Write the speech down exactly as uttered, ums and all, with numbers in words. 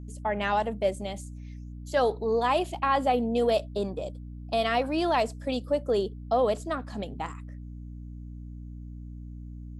are now out of business. So life as I knew it ended. And I realized pretty quickly, oh, it's not coming back.